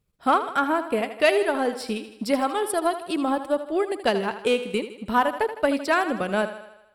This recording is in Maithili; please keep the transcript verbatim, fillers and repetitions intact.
हम अहाँकेँ कहि रहल छी जे हमरसभक ई महत्वपूर्ण कला एक दिन भारतक पहिचान बनत।